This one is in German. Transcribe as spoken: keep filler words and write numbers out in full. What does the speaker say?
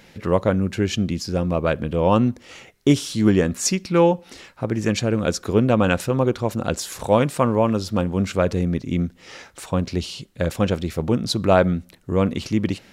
Rocker Nutrition, die Zusammenarbeit mit Ron. Ich, Julian Zietlow, habe diese Entscheidung als Gründer meiner Firma getroffen, als Freund von Ron. Das ist mein Wunsch, weiterhin mit ihm freundlich, äh, freundschaftlich verbunden zu bleiben. Ron, ich liebe dich.